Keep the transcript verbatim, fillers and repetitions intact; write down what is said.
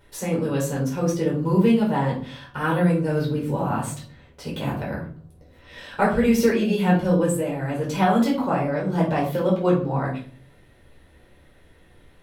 Saint Louisans hosted a moving event honoring those we've lost together. Our producer, Evie Hemphill, was there as a talented choir led by Philip Woodmore